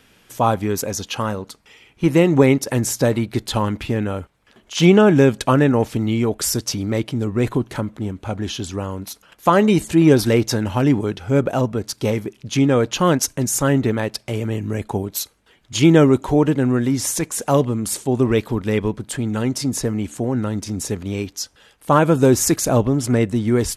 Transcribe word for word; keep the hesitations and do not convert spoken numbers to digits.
five years as a child. He then went and studied guitar and piano. Gino lived on and off in New York City, making the record company and publishers rounds. Finally, three years later in Hollywood, Herb Alpert gave Gino a chance and signed him at A and M Records. Gino recorded and released six albums for the record label between nineteen seventy-four and nineteen seventy-eight. Five of those six albums made the U S